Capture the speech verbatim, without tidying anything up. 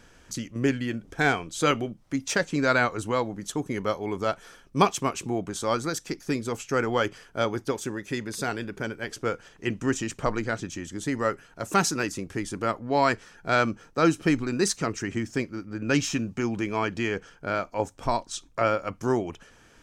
million pounds. So we'll be checking that out as well. We'll be talking about all of that. Much, much more besides. Let's kick things off straight away uh, with Doctor Rakib Ehsan, independent expert in British public attitudes, because he wrote a fascinating piece about why um, those people in this country who think that the nation-building idea uh, of parts uh, abroad